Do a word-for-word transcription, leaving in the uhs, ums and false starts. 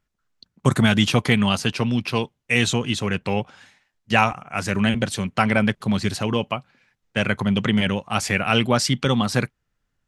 porque me has dicho que no has hecho mucho eso y sobre todo ya hacer una inversión tan grande como es irse a Europa. Te recomiendo primero hacer algo así, pero más cercano